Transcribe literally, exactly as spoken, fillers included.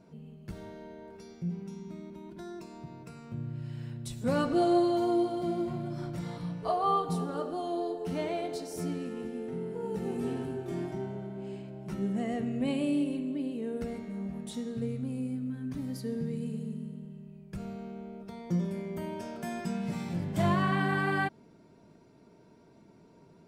Trouble, oh trouble, can't you see? You have made me a wreck, won't you leave me in my misery?